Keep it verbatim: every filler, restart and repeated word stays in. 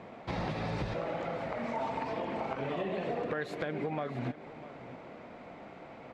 First time ko mag